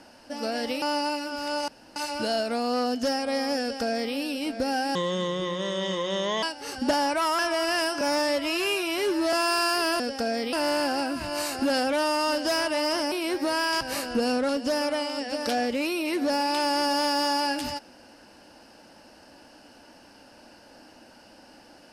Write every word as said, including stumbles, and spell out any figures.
برادر قریبا برادر قریبا برادر قریبا برادر قریبا